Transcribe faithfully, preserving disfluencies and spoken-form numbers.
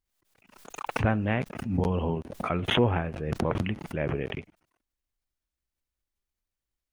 The Neck neighborhood also has a public library.